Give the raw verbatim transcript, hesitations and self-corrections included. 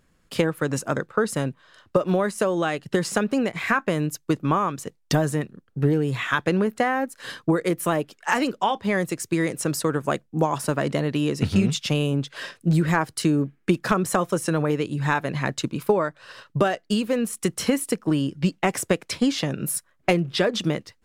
care for this other person, but more so like there's something that happens with moms that doesn't really happen with dads, where it's like, I think all parents experience some sort of like loss of identity is a mm-hmm. huge change. You have to become selfless in a way that you haven't had to before. But even statistically, the expectations and judgment